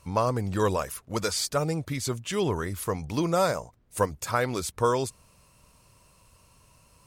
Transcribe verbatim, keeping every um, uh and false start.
mom in your life with a stunning piece of jewelry from Blue Nile. From timeless pearls